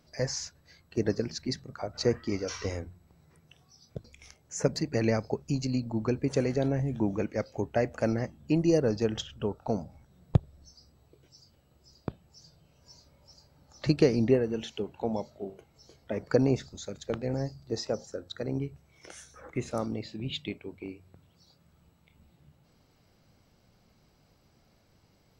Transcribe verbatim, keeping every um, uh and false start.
S के results किस प्रकार चेक किए जाते हैं। सबसे पहले आपको ईजिली गूगल पे चले जाना है। गूगल पे आपको टाइप करना है इंडिया रिजल्ट्स डॉट कॉम। ठीक है, इंडिया रिजल्ट्स डॉट कॉम आपको टाइप करने, इसको सर्च कर देना है। जैसे आप सर्च करेंगे आपके सामने सभी स्टेटों के